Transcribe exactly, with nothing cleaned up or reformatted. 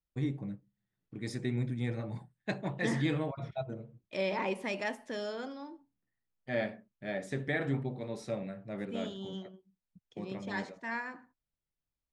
rico, né? Porque você tem muito dinheiro na mão. Mas dinheiro não vale nada, né? É, aí sai gastando. É, é, você perde um pouco a noção, né? Na verdade, com Sim, que a outra gente acha que moeda. tá.